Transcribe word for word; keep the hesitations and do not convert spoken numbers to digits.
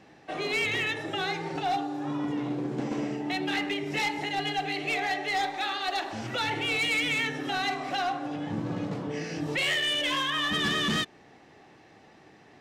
Here's my cup. It might be dented a little bit here and there, God, but here's my cup. Fill it up.